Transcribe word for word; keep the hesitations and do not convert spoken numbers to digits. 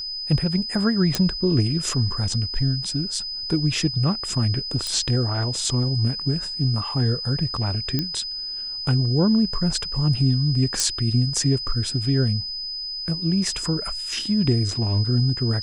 and having every reason to believe, from present appearances, that we should not find it the sterile soil met with in the higher Arctic latitudes, I warmly pressed upon him the expediency of persevering, at least for a few days longer, in the direction